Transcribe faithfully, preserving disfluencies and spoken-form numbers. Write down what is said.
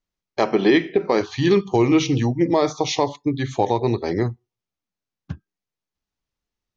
Er belegte bei vielen polnischen Jugendmeisterschaften die vorderen Ränge.